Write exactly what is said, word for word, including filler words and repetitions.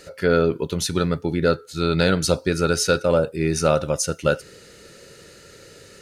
tak o tom si budeme povídat nejenom za pět, za deset, ale i za dvacet let.